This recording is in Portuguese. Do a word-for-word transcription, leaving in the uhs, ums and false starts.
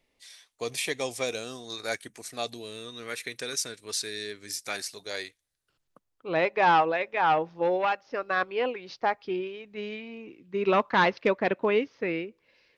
Quando chegar o verão, daqui pro final do ano, eu acho que é interessante você visitar esse lugar aí. Legal, legal. Vou adicionar a minha lista aqui de, de locais que eu quero conhecer.